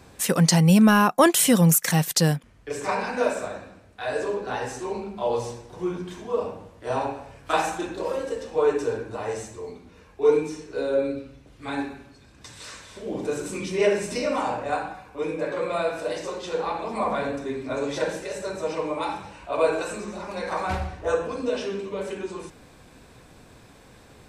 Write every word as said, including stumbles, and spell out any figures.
Für Unternehmer und Führungskräfte. Es kann anders sein. Also Leistung aus Kultur. Ja, was bedeutet heute Leistung? Und ähm, mein, puh, das ist ein schweres Thema. Ja? Und da können wir vielleicht sollte ich heute Abend nochmal Wein trinken. Also ich habe es gestern zwar schon gemacht, aber das sind so Sachen, da kann man ja wunderschön drüber philosophieren.